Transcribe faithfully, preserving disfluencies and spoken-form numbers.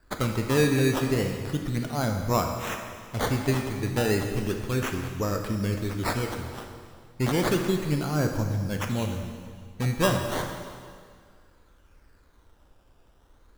From the very low today, keeping an eye on Bryce, as he visits the various public places where he made his researches. He's also keeping an eye upon him next morning, in Bryce.